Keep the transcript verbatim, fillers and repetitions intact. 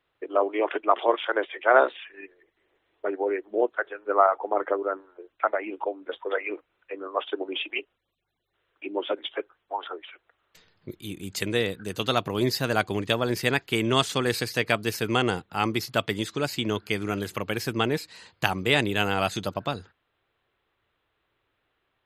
la Unió ha fet la força en aquest cas. Vaig veure molta gent de la comarca durant tant ahir com després d'ahir en el nostre municipi i molt satisfet, molt satisfet. I, i gent de, de tota la província, de la Comunitat Valenciana, que no sols este cap de setmana han visitat Penyíscola, sinó que durant les properes setmanes també aniran a la ciutat papal.